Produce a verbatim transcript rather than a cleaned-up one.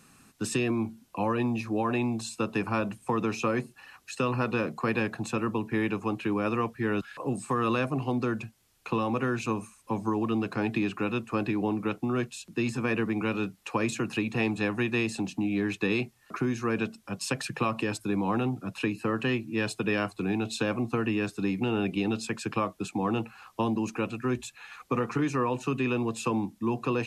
the same orange warnings that they've had further south. We still had a, quite a considerable period of wintry weather up here. Over eleven hundred kilometres of, of road in the county is gridded, twenty-one gritting routes. These have either been gridded twice or three times every day since New Year's Day. Crews were out at, at six o'clock yesterday morning, at three thirty yesterday afternoon, at seven thirty yesterday evening, and again at six o'clock this morning on those gridded routes. But our crews are also dealing with some local issues.